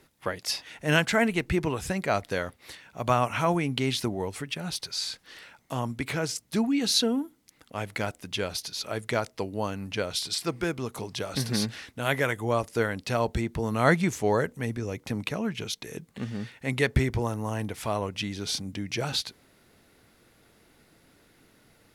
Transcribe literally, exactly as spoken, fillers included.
Right. And I'm trying to get people to think out there about how we engage the world for justice. Um, because do we assume I've got the justice, I've got the one justice, the biblical justice. Mm-hmm. Now I got to go out there and tell people and argue for it, maybe like Tim Keller just did, mm-hmm. and get people in line to follow Jesus and do justice.